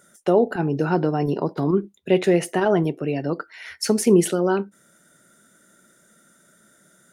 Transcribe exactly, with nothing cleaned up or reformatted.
stovkami dohadovaní o tom, prečo je stále neporiadok, som si myslela,